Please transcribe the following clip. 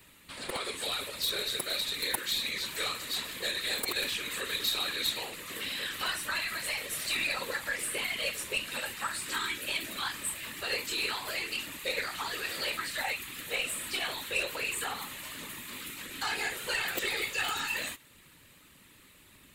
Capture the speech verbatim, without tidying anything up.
One of the violence says investigators seized guns and ammunition from inside his home. Plus, Ryan was in studio representatives speak for the first time in months, but a deal in the bigger Hollywood labor strike may still be a ways off. I guess that be done!